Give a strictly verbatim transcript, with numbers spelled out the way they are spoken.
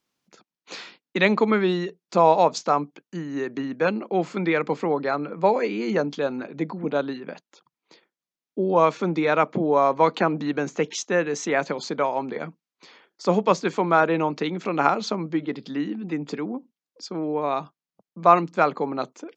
I den kommer vi ta avstamp i Bibeln och fundera på frågan, vad är egentligen det goda livet? Och fundera på vad kan Bibelns texter säga till oss idag om det. Så hoppas du får med dig någonting från det här som bygger ditt liv, din tro. Så varmt välkommen att